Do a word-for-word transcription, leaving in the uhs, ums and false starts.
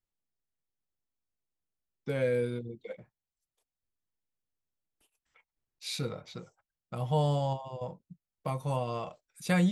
对对对对，是的，是的。然后包括像英